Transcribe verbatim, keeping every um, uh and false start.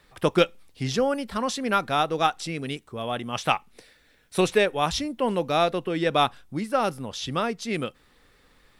獲得。非常に楽しみなガードがチームに加わりました。そしてワシントンのガードといえばウィザーズの姉妹チーム